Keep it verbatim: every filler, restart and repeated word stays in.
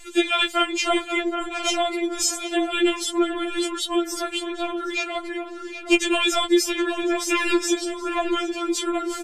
The guy found shocking, found shocking, this is the thing I know, so my his response is actually not very shocking. He denies obviously really no serious, it's really on my ones, you're on my